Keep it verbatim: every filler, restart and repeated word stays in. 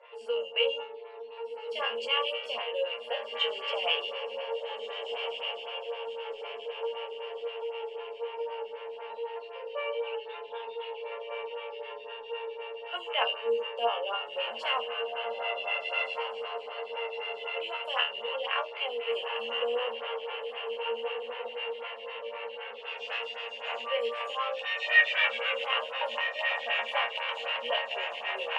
Dường Vi. Chàng trai trả lời rất trôi chảy. Hưng Đạo Hưng tỏ lòng mến trọng. Liêu Phạm Ngũ Lão quay về Kinh Đô. Về sau, Ngũ Lão cùng các phản giặc lận về người.